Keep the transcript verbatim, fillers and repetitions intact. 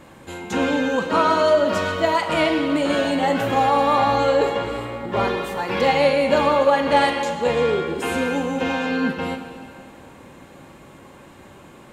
Du hold der imminent fall, one fine day though, and that will be soon.